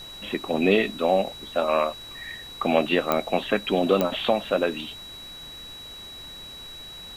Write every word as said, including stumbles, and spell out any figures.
c'est qu'on est dans un, comment dire, un concept où on donne un sens à la vie.